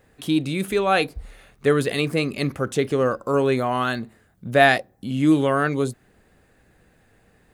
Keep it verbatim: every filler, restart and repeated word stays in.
Key, do you feel like there was anything in particular early on that you learned was